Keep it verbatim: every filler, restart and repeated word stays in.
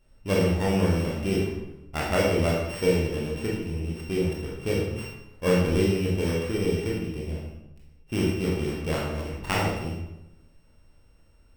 mình hay mình mình kia I hope you like the things and the fifteen experience of killing, or in the leading into a creativity to him. He is guilty of downright piety.